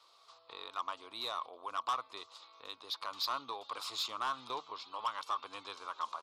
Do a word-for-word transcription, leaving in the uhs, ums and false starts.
eh, la mayoría o buena parte eh, descansando o profesionando, pues no van a estar pendientes de la campaña.